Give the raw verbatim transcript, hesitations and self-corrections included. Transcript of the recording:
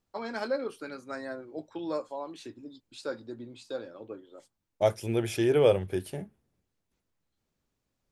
Ama yani helal olsun en azından yani okulla falan bir şekilde gitmişler gidebilmişler yani o da güzel. Aklında bir şehir var mı peki?